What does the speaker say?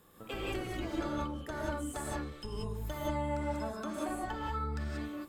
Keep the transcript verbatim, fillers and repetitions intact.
Et si j'en comme ça pour faire